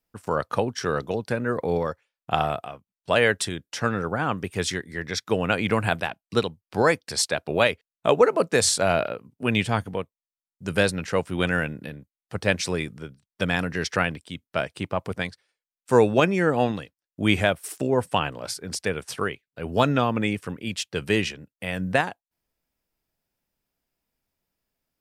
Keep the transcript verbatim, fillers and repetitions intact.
for a coach or a goaltender or uh, a player to turn it around because you're you're just going out. You don't have that little break to step away. Uh, what about this? Uh, when you talk about the Vezina Trophy winner and, and potentially the the managers trying to keep uh, keep up with things, for a one year only, we have four finalists instead of three. Like one nominee from each division, and that